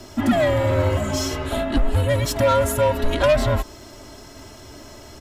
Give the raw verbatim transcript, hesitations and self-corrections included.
Ich bin stolz auf die Asche.